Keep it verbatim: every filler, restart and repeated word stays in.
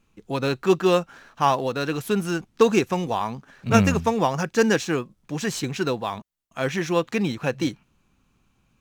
我的哥哥哈，我的这个孙子都可以封王。那这个封王，它真的是不是形式的王，而是说跟你一块地，